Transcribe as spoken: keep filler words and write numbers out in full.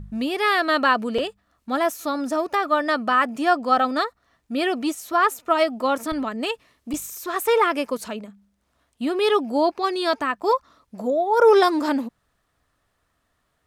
मेरा आमाबाबुले मलाई सम्झौता गर्न बाध्य गराउन मेरो विश्वास प्रयोग गर्छन् भन्ने विश्वासै लागेको छैन। यो मेरो गोपनीयताको घोर उल्लङ्घन हो।